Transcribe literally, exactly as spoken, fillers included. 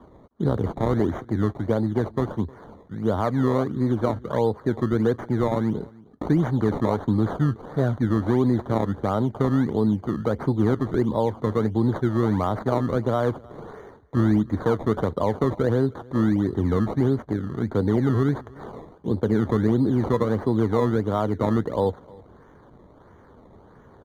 Ja, das freue ich. Die möchte ich gar nicht widersprechen. Wir haben nur, wie gesagt, auch jetzt in den letzten Jahren Krisen durchlaufen müssen, ja. die wir so nicht haben planen können. Und dazu gehört es eben auch, dass eine Bundesregierung Maßnahmen ergreift, die die Volkswirtschaft aufrechterhält, die den Menschen hilft, den Unternehmen hilft. Und bei den Unternehmen ist es aber nicht so, wir sollen ja gerade damit auch